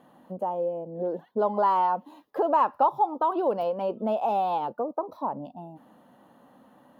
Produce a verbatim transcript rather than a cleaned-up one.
ใจเย็น ล โรงแรม คือแบบก็คงต้องอยู่ใน ใน ในแอร์อะ ก็ต้องขอในแอร์